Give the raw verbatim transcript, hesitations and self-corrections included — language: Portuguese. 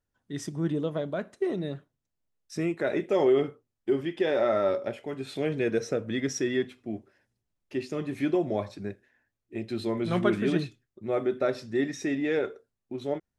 esse gorila vai bater, né? Sim, cara. Então, eu, eu vi que a- as condições, né, dessa briga seria, tipo, questão de vida ou morte, né? Entre os homens e os Não pode gorilas. fugir. No habitat deles seria os homens.